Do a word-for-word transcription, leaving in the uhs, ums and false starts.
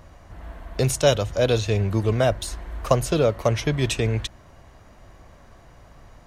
Instead of editing Google Maps, consider contributing to